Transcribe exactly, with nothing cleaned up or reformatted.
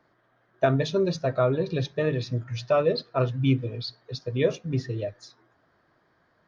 També són destacables les pedres incrustades als vidres exteriors bisellats.